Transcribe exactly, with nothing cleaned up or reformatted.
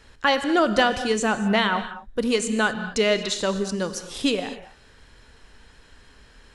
I have no doubt he is out now, but he has not dared to show his nose here.